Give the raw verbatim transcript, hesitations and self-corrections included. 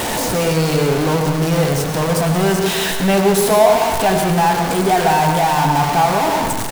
de los líderes y todo eso. Entonces me gustó que al final ella la haya matado